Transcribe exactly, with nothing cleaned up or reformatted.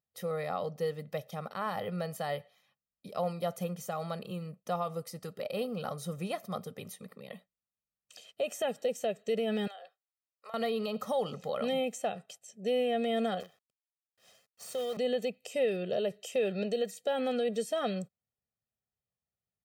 Victoria och David Beckham är. Men så här, om jag tänker så här, om man inte har vuxit upp i England så vet man typ inte så mycket mer. Exakt, exakt, det är det jag menar. Man har ju ingen koll på dem. Nej, exakt, det är det jag menar. Så det är lite kul, eller kul, men det är lite spännande och intressant